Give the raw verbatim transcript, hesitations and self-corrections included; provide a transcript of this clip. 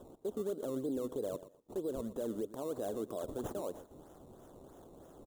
If you would only note it out, we would have done the apologize report for choice.